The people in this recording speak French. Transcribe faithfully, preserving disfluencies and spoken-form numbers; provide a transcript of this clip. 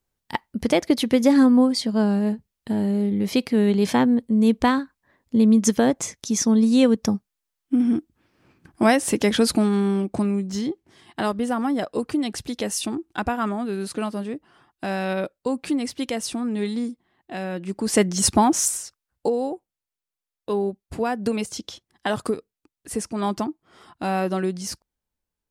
peut-être que tu peux dire un mot sur euh, euh, le fait que les femmes n'aient pas les mitzvot qui sont liés au temps. Mmh. Ouais, c'est quelque chose qu'on, qu'on nous dit. Alors bizarrement, il n'y a aucune explication, apparemment, de, de ce que j'ai entendu, euh, aucune explication ne lie euh, du coup cette dispense au, au poids domestique. Alors que c'est ce qu'on entend euh, dans le discours.